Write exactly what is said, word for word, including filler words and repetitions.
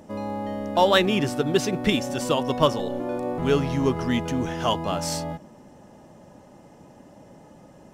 All I need is the missing piece to solve the puzzle. Will you agree to help us?